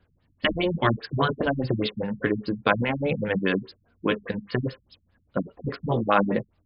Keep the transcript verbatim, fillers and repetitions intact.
Setting or quantization produces binary images which consist of pixel-wide